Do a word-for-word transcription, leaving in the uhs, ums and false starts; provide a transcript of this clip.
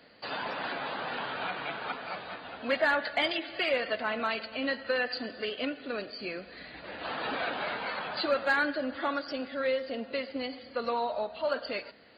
Without any fear that I might inadvertently influence you to abandon promising careers in business, the law, or politics,